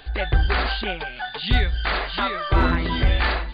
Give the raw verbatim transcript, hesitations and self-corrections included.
Devolution. Yeah, yeah.